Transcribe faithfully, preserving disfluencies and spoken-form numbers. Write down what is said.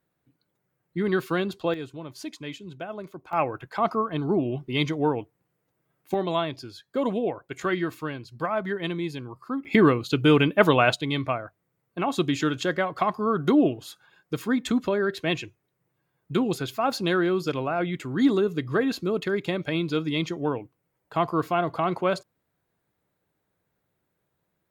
You and your friends play as one of six nations battling for power to conquer and rule the ancient world. Form alliances, go to war, betray your friends, bribe your enemies, and recruit heroes to build an everlasting empire. And also be sure to check out Conqueror Duels, the free two-player expansion. Duels has five scenarios that allow you to relive the greatest military campaigns of the ancient world. Conqueror Final Conquest